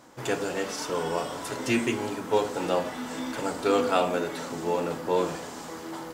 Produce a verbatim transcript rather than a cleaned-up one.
Ik heb daar echt zo wat verdieping in geborgd en dan kan ik doorgaan met het gewone boren.